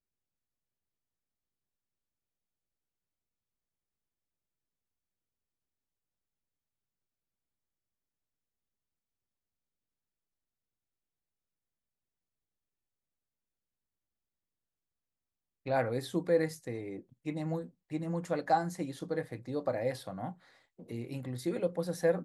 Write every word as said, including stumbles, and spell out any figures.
Claro, es súper, este, tiene muy, tiene mucho alcance y es súper efectivo para eso, ¿no? Eh, inclusive lo puedes hacer